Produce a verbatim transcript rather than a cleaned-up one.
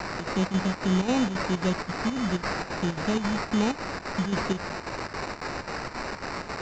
et son comportement, de ses attitudes, de ses agissements, de ses